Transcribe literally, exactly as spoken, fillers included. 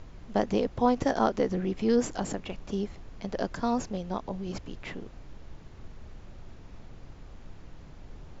but they pointed out that the reviews are subjective and the accounts may not always be true.